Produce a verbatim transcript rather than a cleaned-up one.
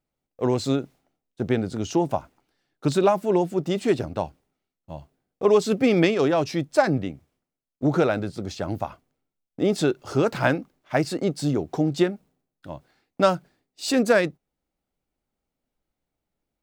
俄罗斯这边的这个说法。可是拉夫罗夫的确讲到，哦，俄罗斯并没有要去占领乌克兰的这个想法，因此和谈还是一直有空间。哦，那现在